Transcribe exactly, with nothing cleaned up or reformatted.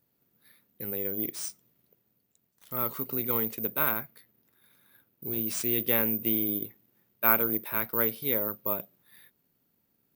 in later use. Uh, quickly going to the back, we see again the battery pack right here, but